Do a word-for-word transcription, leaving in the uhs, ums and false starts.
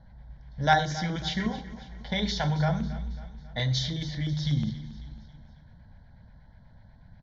Lai Siu Chiu, K. Shanmugam, and Chi Sui Kee.